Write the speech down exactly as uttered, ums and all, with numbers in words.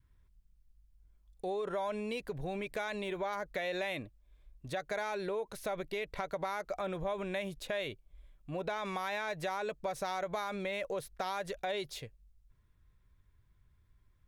ओ रॉन्नीक भूमिका निर्वाह कयलनि, जकरा लोकसभके ठकबाक अनुभव नहि छै मुदा मायाजाल पसारबामे ओस्ताज अछि।